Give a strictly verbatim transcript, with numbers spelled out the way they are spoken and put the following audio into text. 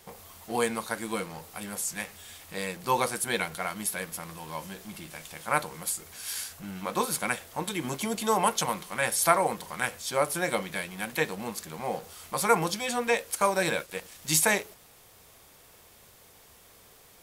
応援の掛け声もありますしね、えー、動画説明欄からミスター エム さんの動画を見ていただきたいかなと思います。うんまあ、どうですかね、本当にムキムキのマッチョマンとかね、スタローンとかね、シュワルツェネッガーみたいになりたいと思うんですけども、まあ、それはモチベーションで使うだけであって、実際